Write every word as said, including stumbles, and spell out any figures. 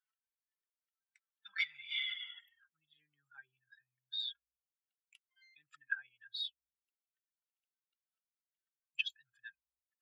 Okay, we need to do new hyena things. Infinite hyenas. Just infinite.